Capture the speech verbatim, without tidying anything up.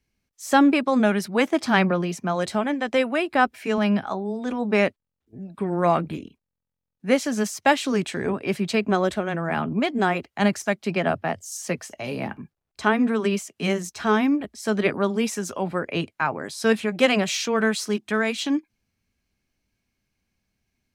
Some people notice with a time-release melatonin that they wake up feeling a little bit groggy. This is especially true if you take melatonin around midnight and expect to get up at six a.m. Timed release is timed so that it releases over eight hours. So if you're getting a shorter sleep duration,